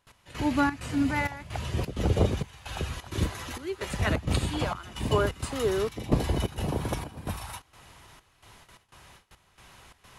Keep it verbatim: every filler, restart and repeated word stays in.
pull back from the back. I believe it's got a key on it for it too.